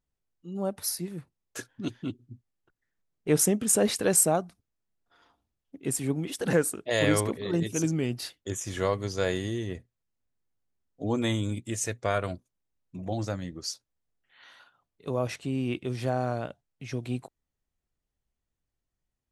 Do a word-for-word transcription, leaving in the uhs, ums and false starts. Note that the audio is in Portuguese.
Não é possível. Eu sempre saio estressado. Esse jogo me estressa. Por É, isso que eu- eu falei, esse- infelizmente. esses jogos aí unem e separam bons amigos. Eu acho que eu já joguei